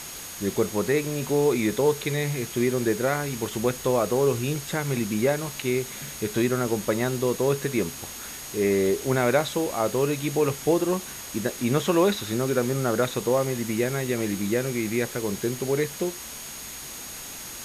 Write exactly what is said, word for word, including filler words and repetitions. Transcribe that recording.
del cuerpo técnico y de todos quienes estuvieron detrás, y por supuesto a todos los hinchas melipillanos que estuvieron acompañando todo este tiempo. Eh, un abrazo a todo el equipo de los Potros, y, y no solo eso, sino que también un abrazo a toda melipillana y a melipillano que hoy día está contento por esto,